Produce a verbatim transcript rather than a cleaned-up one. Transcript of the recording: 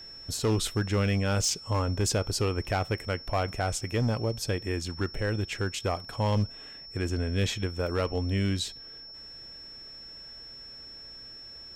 So for joining us on this episode of the Catholic Canuck podcast. Again, that website is repair the church dot com. It is an initiative that Rebel News